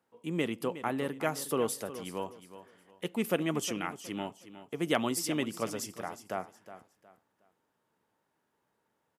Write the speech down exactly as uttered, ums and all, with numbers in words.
in merito all'ergastolo ostativo. E qui fermiamoci un attimo e vediamo insieme di cosa si tratta.